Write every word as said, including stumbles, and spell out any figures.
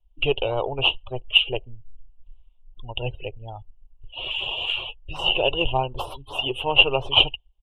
Geht, äh, ohne Dreckflecken. Nur Dreckflecken, ja. Besiege einen Rivalen bis zum Ziel. Forsche, dass die Stadt